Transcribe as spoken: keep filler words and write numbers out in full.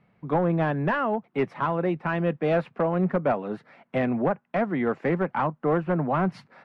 Going on now, it's holiday time at Bass Pro and Cabela's, and whatever your favorite outdoorsman wants,